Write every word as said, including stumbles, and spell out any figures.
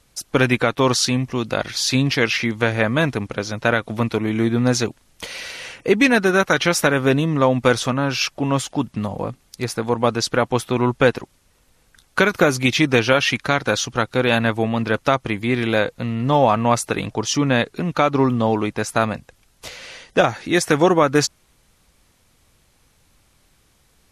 predicator simplu, dar sincer și vehement în prezentarea cuvântului lui Dumnezeu. Ei bine, de data aceasta revenim la un personaj cunoscut nouă. Este vorba despre apostolul Petru. Cred că ați ghicit deja și cartea asupra căreia ne vom îndrepta privirile în noua noastră incursiune în cadrul Noului Testament. Da, este vorba despre